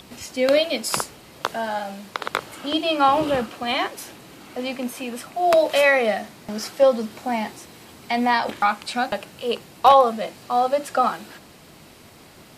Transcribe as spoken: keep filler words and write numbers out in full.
it's doing. It's, um, it's eating all of their plants. As you can see, this whole area was filled with plants, and that rock truck ate all of it. All of it's gone.